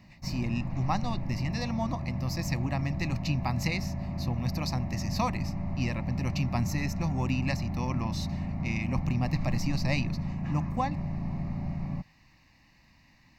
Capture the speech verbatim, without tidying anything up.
Si el humano desciende del mono, entonces seguramente los chimpancés son nuestros antecesores. Y de repente los chimpancés, los gorilas y todos los, eh, los primates parecidos a ellos. Lo cual